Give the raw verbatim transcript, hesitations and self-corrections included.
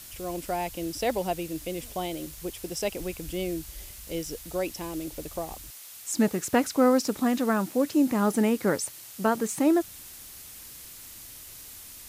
We're on track, and several have even finished planting, which for the second week of June is great timing for the crop. Smith expects growers to plant around fourteen thousand acres, about the same as